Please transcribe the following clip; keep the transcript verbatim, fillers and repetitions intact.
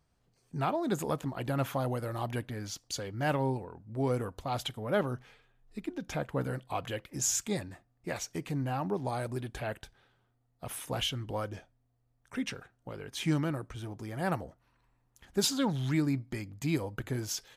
not only does it let them identify whether an object is, say, metal or wood or plastic or whatever, it can detect whether an object is skin. Yes, it can now reliably detect a flesh and blood creature, whether it's human or presumably an animal. This is a really big deal because